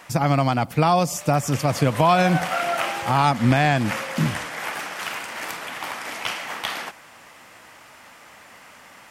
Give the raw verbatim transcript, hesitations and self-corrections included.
Das ist einfach nochmal ein Applaus. Das ist, was wir wollen. Amen.